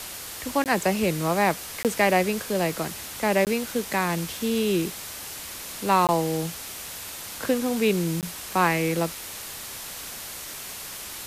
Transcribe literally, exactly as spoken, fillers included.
ทุกคนอาจจะเห็นว่าแบบคือ skydiving คืออะไรก่อน skydiving คือการที่เราขึ้นเครื่องบินไปแล้ว